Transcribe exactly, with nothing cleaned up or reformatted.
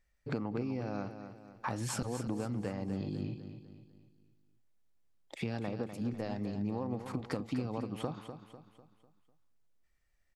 الجنوبية حاسسها برضه جامدة يعني، فيها لعيبة تقيلة يعني. نيمار المفروض كان فيها برضه، صح؟